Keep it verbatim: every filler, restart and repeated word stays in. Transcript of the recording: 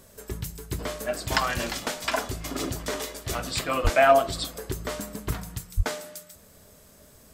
That's fine. And I'll just go to the balanced